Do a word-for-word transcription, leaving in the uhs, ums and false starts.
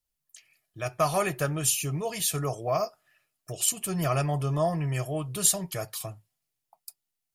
La parole est à Monsieur Maurice Leroy, pour soutenir l'amendement numéro deux cent quatre.